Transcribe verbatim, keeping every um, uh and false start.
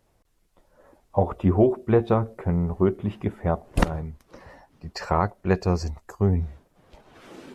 Auch die Hochblätter können rötlich gefärbt sein, die Tragblätter sind grün.